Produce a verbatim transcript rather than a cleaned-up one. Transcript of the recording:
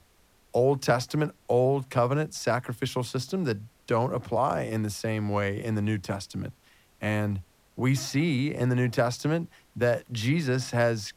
Old Testament, Old Covenant sacrificial system that don't apply in the same way in the New Testament. And we see in the New Testament that Jesus has